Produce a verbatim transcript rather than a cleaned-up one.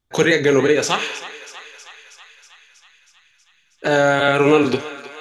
كوريا الجنوبية صح؟ آه رونالدو.